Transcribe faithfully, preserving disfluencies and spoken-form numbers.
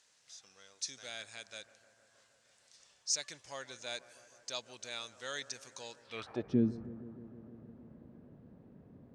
Some rails. Too bad. Had that second part of that double down, very difficult. Those ditches.